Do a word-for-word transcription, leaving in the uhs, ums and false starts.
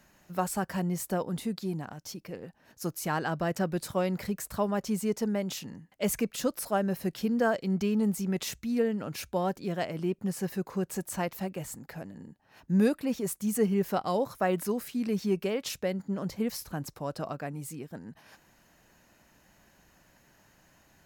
Wasserkanister und Hygieneartikel. Sozialarbeiter betreuen kriegstraumatisierte Menschen. Es gibt Schutzräume für Kinder, in denen sie mit Spielen und Sport ihre Erlebnisse für kurze Zeit vergessen können. Möglich ist diese Hilfe auch, weil so viele hier Geld spenden und Hilfstransporte organisieren.